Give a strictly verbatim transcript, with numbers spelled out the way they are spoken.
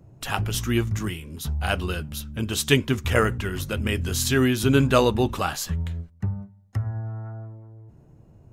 Tapestry of dreams, ad-libs, and distinctive characters that made this series an indelible classic.